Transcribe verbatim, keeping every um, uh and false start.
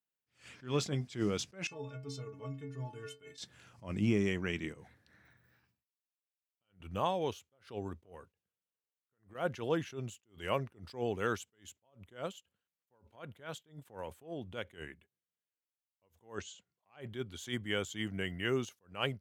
You're listening to a special episode of Uncontrolled Airspace on E A A Radio. And now a special report. Congratulations to the Uncontrolled Airspace podcast for podcasting for a full decade. Of course, I did the C B S Evening News for nineteen